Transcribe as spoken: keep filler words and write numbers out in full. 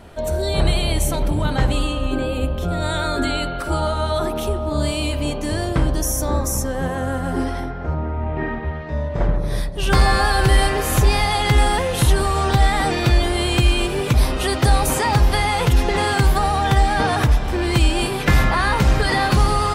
Aimer sans toi ma vie n'est qu'un décor qui brille vide de sens. Je remue le ciel, le jour, la nuit. Je danse avec le vent, la pluie. Un peu d'amour